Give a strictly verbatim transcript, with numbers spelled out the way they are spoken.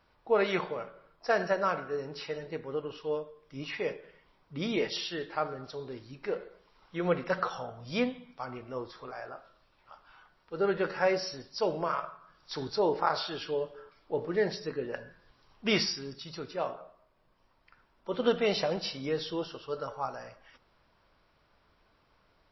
过了一会儿，站在那里的人前人对伯多禄说：的确，你也是他们中的一个，因为你的口音把你露出来了。伯多禄就开始咒骂、诅咒、发誓说：我不认识这个人。立时鸡就叫了。伯多禄便想起耶稣所说的话来，